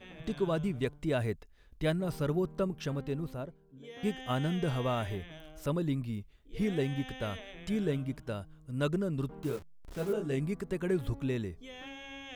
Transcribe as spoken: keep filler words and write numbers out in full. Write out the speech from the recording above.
भौतिकवादी व्यक्ती आहेत, त्यांना सर्वोत्तम क्षमतेनुसार लैंगिक आनंद हवा आहे, समलिंगी, ही लैंगिकता, ती लैंगिकता, नग्न नृत्य, सगळं लैंगिकतेकडे झुकलेले.